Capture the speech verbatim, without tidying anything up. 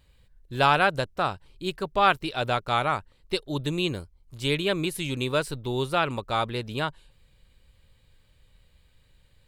Lara Dutta इक भारती अदाकारा ते उद्यमी न जेह्‌ड़ियां मिस यूनिवर्स दो ज्हार मकाबले दियां